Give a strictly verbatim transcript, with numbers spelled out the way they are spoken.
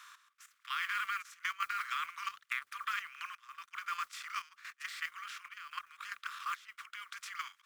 Spiderman সিনেমাটার গানগুলো এতটাই মন ভালো করে দেওয়া ছিল যে সেগুলো শুনে আমার মুখে একটা হাসি ফুটে উঠেছিল।